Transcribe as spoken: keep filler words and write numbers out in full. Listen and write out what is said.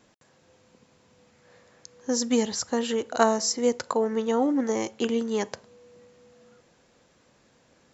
сбер скажи а светка у меня умная или нет